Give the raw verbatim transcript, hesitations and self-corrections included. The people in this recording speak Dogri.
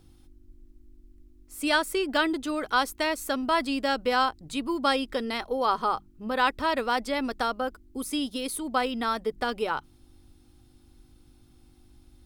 सियासी गंढ जोड़ आस्तै संभाजी दा ब्याह् जिवुबाई कन्नै होआ हा, मराठा रवाजै मताबक उसी येसुबाई नांऽ दित्ता गेआ।